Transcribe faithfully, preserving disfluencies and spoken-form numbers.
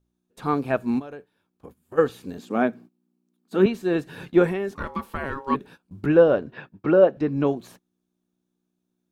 tongue have muttered perverseness, right? So he says, your hands are defiled with blood. Blood denotes